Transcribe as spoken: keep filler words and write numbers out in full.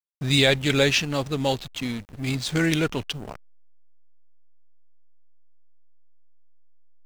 The adulation of the multitude means very little to one.